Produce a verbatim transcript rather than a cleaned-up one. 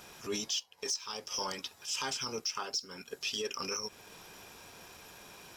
reached its high point, five hundred tribesmen appeared on the horizon.